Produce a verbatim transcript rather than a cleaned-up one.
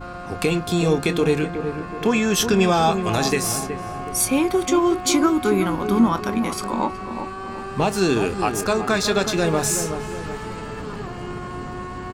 保険金を受け取れるという仕組みは同じです。制度上違うというのはどのあたりですか？まず扱う会社が違います。